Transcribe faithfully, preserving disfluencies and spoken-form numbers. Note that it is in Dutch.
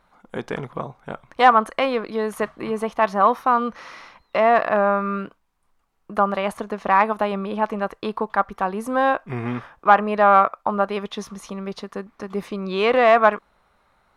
Uiteindelijk wel, ja. Ja, want hey, je, je, zet, je zegt daar zelf van... Hey, um, dan rijst er de vraag of dat je meegaat in dat ecokapitalisme, mm-hmm. waarmee dat, om dat eventjes misschien een beetje te, te definiëren, hè, waar,